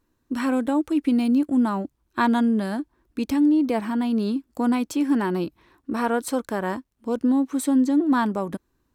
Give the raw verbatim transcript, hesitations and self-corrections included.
भारतआव फैफिन्नायनि उनाव, आनन्दनो बिथांनि देरहानायनि गनायथि होनानै भारत सरकारआ पद्म भूषणजों मान बाउदों।